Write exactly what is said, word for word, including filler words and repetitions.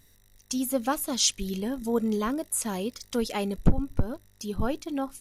Diese Wasserspiele wurden lange Zeit durch eine Pumpe, die heute noch